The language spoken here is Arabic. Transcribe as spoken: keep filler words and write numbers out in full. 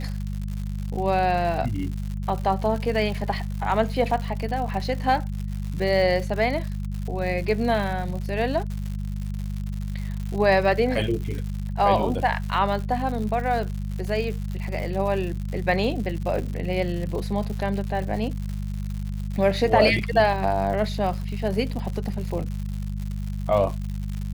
مم. وقطعتها كده، يعني فتح عملت فيها فتحة كده وحشيتها بسبانخ وجبنة موتزاريلا. وبعدين حلو كده. اه حلو قمت ده. عملتها من بره زي الحاجة اللي هو ال- البانيه بالب... اللي هي البقسماط والكلام ده بتاع البانيه، ورشيت عليها وبعد كده كده رشة خفيفة زيت وحطيتها في الفرن. اه